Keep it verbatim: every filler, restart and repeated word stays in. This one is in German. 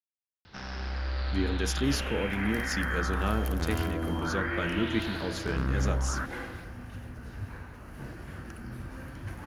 Während des Drehs koordiniert sie Personal und Technik und besorgt bei möglichen Ausfällen Ersatz.